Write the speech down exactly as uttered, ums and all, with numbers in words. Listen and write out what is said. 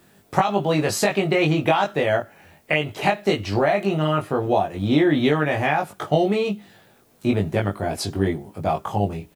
probably the second day he got there, and kept it dragging on for what, a year, year and a half? Comey? Even Democrats agree about Comey.